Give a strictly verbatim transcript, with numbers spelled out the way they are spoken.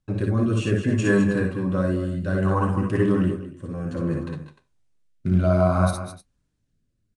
Quando c'è più gente, tu dai, dai una mano in quel periodo lì, fondamentalmente. La-